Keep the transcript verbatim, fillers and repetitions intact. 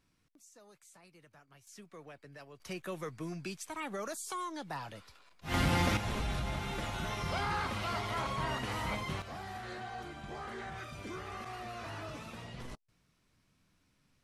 I'm so excited about my super weapon that will take over Boom Beach that I wrote a song about it.